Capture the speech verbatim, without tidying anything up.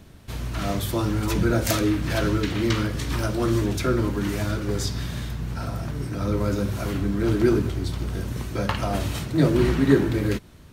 I was flying around a little bit. I thought he had a really good game. I, that one little turnover he had was, uh, you know, otherwise I, I would have been really, really pleased with it. But, um, you know, we, we did. We made a